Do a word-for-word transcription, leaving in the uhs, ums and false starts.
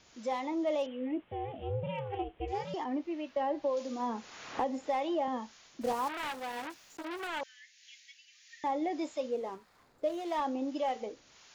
ஜனங்களை இழுத்து எந்திரங்களை கிளறி அனுப்பிவிட்டால் போதுமா? அது சரியா? டிராமாவா சினிமாவா நல்லது செய்யலாம் செய்யலாம் என்கிறார்கள்.